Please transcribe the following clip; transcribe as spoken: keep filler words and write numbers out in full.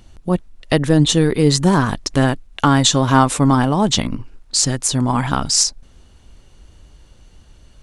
"What adventure is that that I shall have for my lodging?" said Sir Marhaus.